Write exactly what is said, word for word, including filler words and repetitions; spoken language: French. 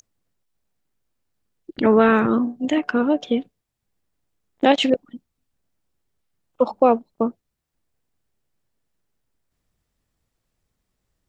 Waouh, d'accord, ok. Là, tu veux... Pourquoi, pourquoi?